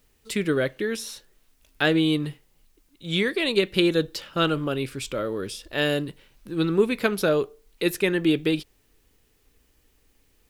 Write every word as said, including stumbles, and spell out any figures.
two directors, I mean, you're going to get paid a ton of money for Star Wars. And when the movie comes out, it's going to be a big